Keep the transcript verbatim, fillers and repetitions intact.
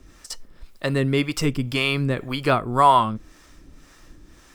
and then maybe take a game that we got wrong